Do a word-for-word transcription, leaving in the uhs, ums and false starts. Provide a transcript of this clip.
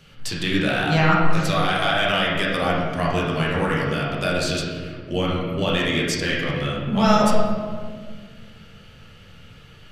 to do that. Yeah. And so I, I, and I get that I'm probably the minority on that, but that is just one one idiot's take on the. Well. On